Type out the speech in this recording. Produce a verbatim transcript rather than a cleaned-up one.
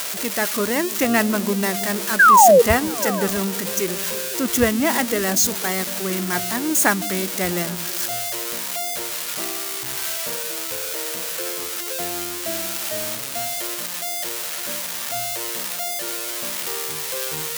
Kita goreng dengan menggunakan api sedang cenderung kecil. Tujuannya adalah supaya kue matang sampai dalam.